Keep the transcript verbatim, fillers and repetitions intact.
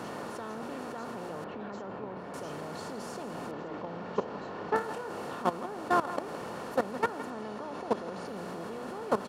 章，第一章很有趣，它叫做什么是幸福的工具。那就讨论到，哎，怎样才能够获得幸福？比如说，有